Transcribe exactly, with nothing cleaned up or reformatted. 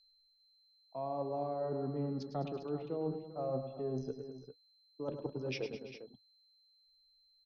Allard remains controversial of his political position.